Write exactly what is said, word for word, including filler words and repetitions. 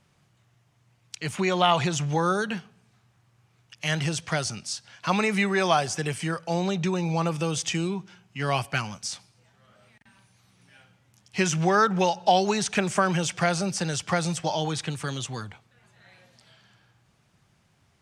if we allow his word and his presence. How many of you realize that if you're only doing one of those two, you're off balance? His word will always confirm his presence, and his presence will always confirm his word.